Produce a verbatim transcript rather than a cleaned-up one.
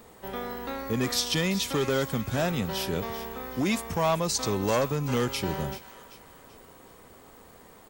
In exchange for their companionship, we've promised to love and nurture them.